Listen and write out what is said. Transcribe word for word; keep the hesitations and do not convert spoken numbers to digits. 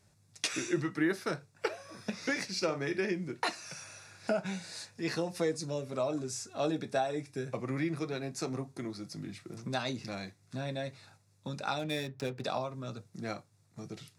Überprüfen. Vielleicht ist da mehr dahinter. Ich hoffe jetzt mal für alles, alle Beteiligten. Aber Urin kommt ja nicht so am Rücken raus zum Beispiel. Nein. Nein, nein. nein. Und auch nicht äh, bei den Armen. Oder? Ja, oder